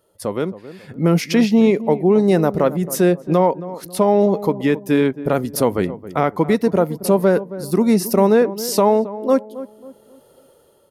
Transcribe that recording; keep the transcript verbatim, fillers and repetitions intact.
Mężczyźni ogólnie na prawicy no, chcą kobiety prawicowej, a kobiety prawicowe z drugiej strony są no,